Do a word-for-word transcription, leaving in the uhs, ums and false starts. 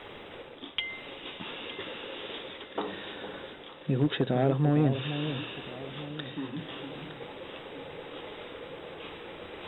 Die hoek zit er aardig mooi in.